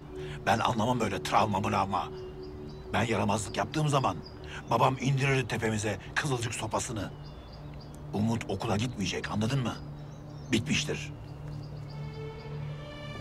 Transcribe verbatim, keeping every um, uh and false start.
Ben anlamam böyle travma mıravma. Ben yaramazlık yaptığım zaman babam indirirdi tepemize kızılcık sopasını. Umut okula gitmeyecek, anladın mı? Bitmiştir.